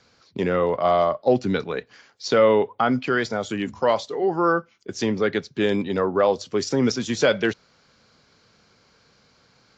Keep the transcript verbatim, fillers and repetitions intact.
you know, uh, ultimately. So I'm curious now, so you've crossed over. It seems like it's been, you know, relatively seamless. As you said, there's